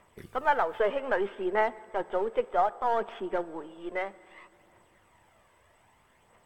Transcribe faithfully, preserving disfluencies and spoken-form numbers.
咁啊，劉瑞卿女士呢就組織咗多次嘅會議呢，